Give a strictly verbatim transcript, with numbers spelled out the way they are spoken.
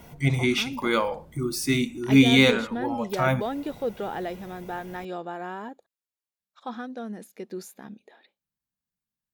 inhéshinkoja Jose اگر دشمن دیگر بانگ خود را علیه من بر نیاورد خواهم دانست که دوستم می‌داری.